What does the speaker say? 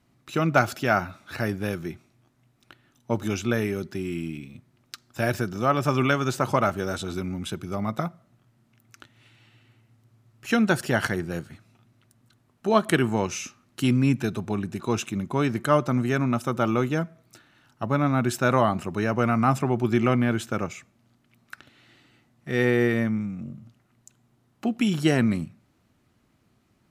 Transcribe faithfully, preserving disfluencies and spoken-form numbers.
Ποιον τα αυτιά χαϊδεύει όποιος λέει ότι θα έρθετε εδώ αλλά θα δουλεύετε στα χωράφια, δεν σας δίνουμε εμείς επιδόματα? Ποιον τα αυτιά χαϊδεύει? Πού ακριβώς κινείται το πολιτικό σκηνικό, ειδικά όταν βγαίνουν αυτά τα λόγια από έναν αριστερό άνθρωπο ή από έναν άνθρωπο που δηλώνει αριστερός? Ε, πού πηγαίνει